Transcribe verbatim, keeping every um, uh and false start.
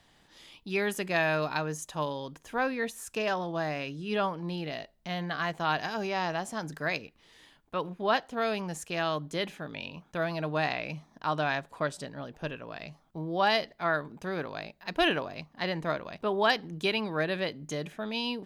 Years ago, I was told, throw your scale away. You don't need it. And I thought, oh, yeah, that sounds great. But what throwing the scale did for me, throwing it away, although I, of course, didn't really put it away. What, or threw it away. I put it away. I didn't throw it away. But what getting rid of it did for me